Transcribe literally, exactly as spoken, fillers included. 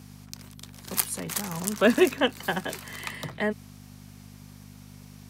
upside down, but I got that. And